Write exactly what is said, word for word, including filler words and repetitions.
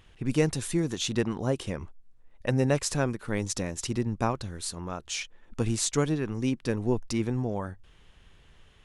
He began to fear that she didn't like him, and the next time the cranes danced he didn't bow to her so much, but he strutted and leaped and whooped even more.